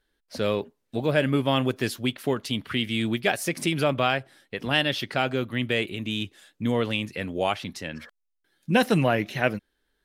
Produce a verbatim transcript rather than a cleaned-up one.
So we'll go ahead and move on with this week fourteen preview. We've got six teams on bye: Atlanta, Chicago, Green Bay, Indy, New Orleans, and Washington. Nothing like having